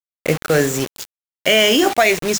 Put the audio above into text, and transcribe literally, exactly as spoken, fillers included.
e così. E io poi mi